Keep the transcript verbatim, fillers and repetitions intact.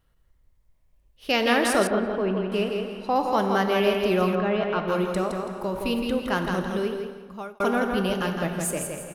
সেনাৰ ছজন সৈনিকে সসন্মানেৰে তিৰংগাৰে আৱৰিত কফিনটো কান্ধত লৈ ঘৰখনৰ পিনে আগবাঢ়িছে